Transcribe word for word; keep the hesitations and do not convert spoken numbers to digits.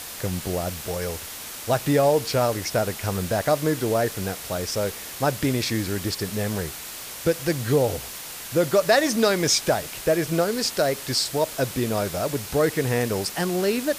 fucking blood boiled. Like the old Charlie started coming back. I've moved away from that place, so my bin issues are a distant memory. But the gall, the gall, that is no mistake. That is no mistake to swap a bin over with broken handles and leave it